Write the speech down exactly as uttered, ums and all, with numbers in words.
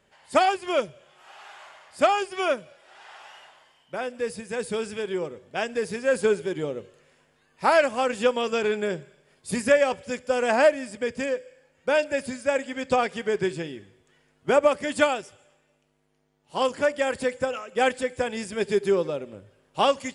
Söz mü? Söz mü? Ben de size söz veriyorum. Ben de size söz veriyorum. Her harcamalarını, size yaptıkları her hizmeti ben de sizler gibi takip edeceğim. Ve bakacağız. Halka gerçekten gerçekten hizmet ediyorlar mı? Halk için